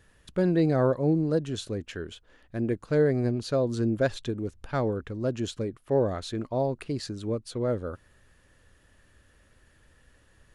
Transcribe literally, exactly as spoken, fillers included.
spending our own legislatures and declaring themselves invested with power to legislate for us in all cases whatsoever.